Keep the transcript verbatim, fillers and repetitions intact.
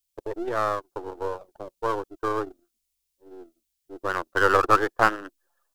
un poco con, con juegos y todo, y, y, y bueno, pero los dos están